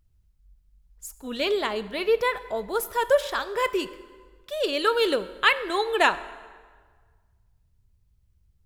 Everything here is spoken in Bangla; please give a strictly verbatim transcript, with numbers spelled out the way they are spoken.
স্কুলের লাইব্রেরিটার অবস্থা তো সাংঘাতিক। কি এলোমেলো আর নোংরা!